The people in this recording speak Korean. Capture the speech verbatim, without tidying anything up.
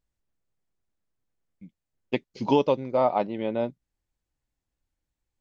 이제 그거던가 아니면은